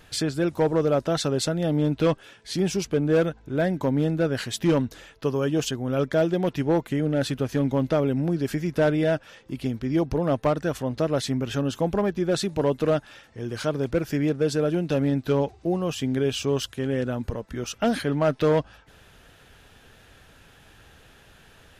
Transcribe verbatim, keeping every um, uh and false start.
desde el cobro de la tasa de saneamiento sin suspender la encomienda de gestión. Todo ello, según el alcalde, motivó que una situación contable muy deficitaria y que impidió por una parte afrontar las inversiones comprometidas y por otra el dejar de percibir desde el ayuntamiento unos ingresos que le eran propios. Ángel Mato,